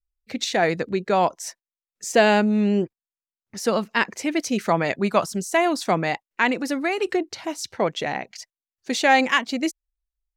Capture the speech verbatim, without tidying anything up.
could show that we got some sort of activity from it. We got some sales from it. And it was a really good test project for showing actually this